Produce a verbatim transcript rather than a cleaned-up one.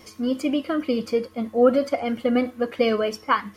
need to be completed in order to implement the Clearways Plan.